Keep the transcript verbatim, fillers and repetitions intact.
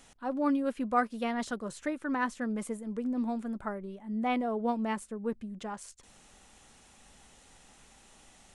I warn you, if you bark again, I shall go straight for Master and Missus and bring them home from the party, and then, oh, won't Master whip you just.